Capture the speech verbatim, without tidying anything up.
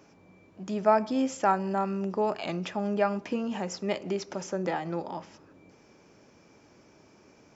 Devagi Sanmugam and Chow Yian Ping has met this person that I know of